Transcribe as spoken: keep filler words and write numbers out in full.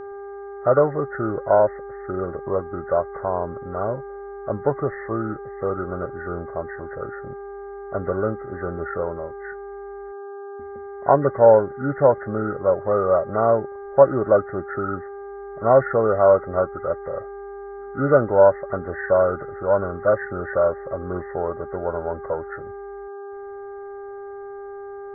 Head over to off field rugby dot com now and book a free thirty minute Zoom consultation, and the link is in the show notes. On the call, you talk to me about where you're at now, what you would like to achieve, and I'll show you how I can help you get there. You then go off and decide if you want to invest in yourself and move forward with the one-on-one coaching.